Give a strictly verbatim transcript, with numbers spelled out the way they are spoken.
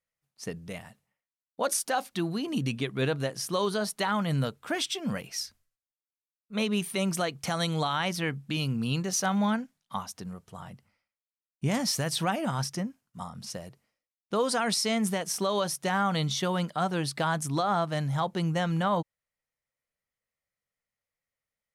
said Dad. What stuff do we need to get rid of that slows us down in the Christian race? Maybe things like telling lies or being mean to someone, Austin replied. Yes, that's right, Austin, Mom said. Those are sins that slow us down in showing others God's love and helping them know